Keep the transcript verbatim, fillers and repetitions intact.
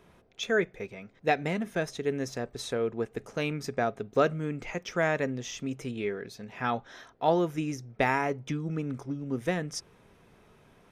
cherry-picking that manifested in this episode with the claims about the Blood Moon Tetrad and the Shemitah years, and how all of these bad doom and gloom events